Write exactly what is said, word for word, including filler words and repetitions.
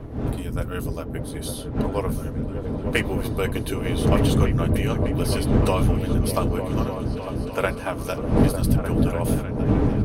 Okay, that overlap exists. A lot of people we've spoken to is, I've just got an idea, let's just dive all in and start working on it. They don't have that business to build it off.